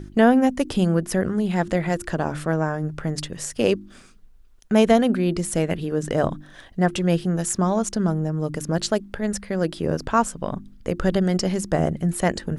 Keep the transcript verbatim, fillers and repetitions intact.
Knowing that the king would certainly have their heads cut off for allowing the prince to escape, they then agreed to say that he was ill, and after making the smallest among them look as much like Prince Curlicue as possible, they put him into his bed and sent to